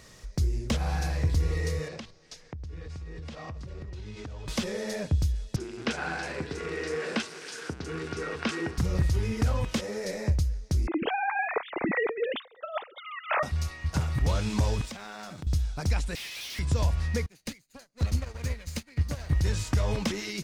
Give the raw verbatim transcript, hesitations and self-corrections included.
We right here. This is all that we don't share. We right here. Bring your crew, cause we don't care. We uh, one more time. I got the sheets off. Make the streets tap. Let them know it ain't a street rap. This gon' be